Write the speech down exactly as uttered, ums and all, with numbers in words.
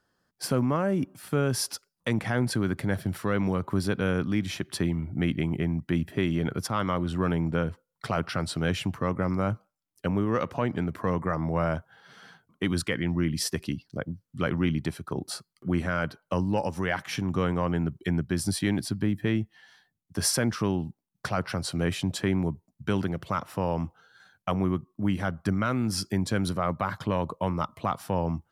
So my first encounter with the Cynefin framework was at a leadership team meeting in B P. And at the time I was running the cloud transformation program there. And we were at a point in the program where it was getting really sticky, like like really difficult. We had a lot of reaction going on in the in the business units of B P. The central cloud transformation team were building a platform, and we were we had demands in terms of our backlog on that platform